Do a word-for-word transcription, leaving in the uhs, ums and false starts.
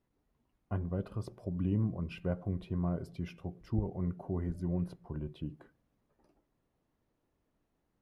Ein weiteres Problem und Schwerpunktthema ist die Struktur- und Kohäsionspolitik.